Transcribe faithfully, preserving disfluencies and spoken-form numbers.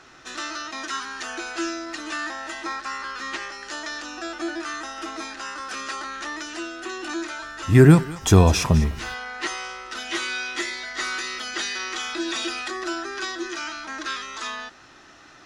Yürek coşkunu.